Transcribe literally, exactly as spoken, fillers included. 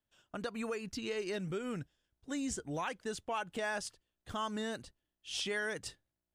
on W A T A in Boone. Please like this podcast, comment, share it,